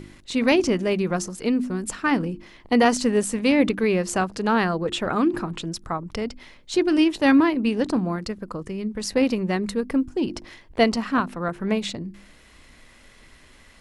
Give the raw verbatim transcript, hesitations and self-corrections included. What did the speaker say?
She rated Lady Russell's influence highly, and as to the severe degree of self-denial which her own conscience prompted, she believed there might be little more difficulty in persuading them to a complete than to half a reformation.